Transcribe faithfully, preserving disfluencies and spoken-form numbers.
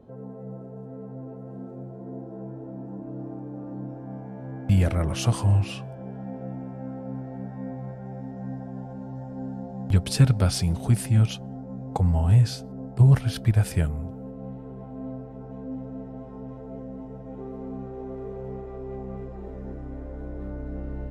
Cierra los ojos y observa sin juicios cómo es tu respiración.